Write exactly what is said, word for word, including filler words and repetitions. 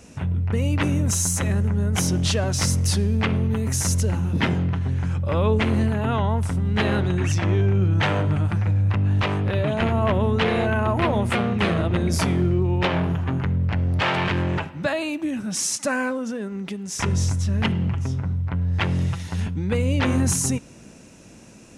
Maybe the sentiments are just too mixed up. All that I want from them is you. Yeah, all that I want from them is you. Maybe the style is inconsistent. Maybe the scene